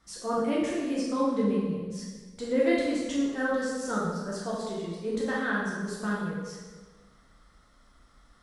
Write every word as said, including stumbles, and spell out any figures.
On entering his own dominions, delivered his two eldest sons as hostages into the hands of the Spaniards.